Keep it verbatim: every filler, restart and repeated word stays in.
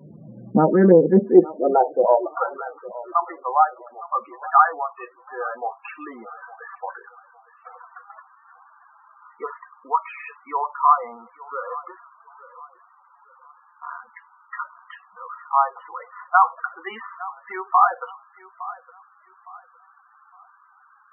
Not really. This is the latter of. Some people like it more focused, but I want it uh, more clean this body. Yes, watch your tying thread. Those fibers away. Now, these few fibers, few fibers, few fibers.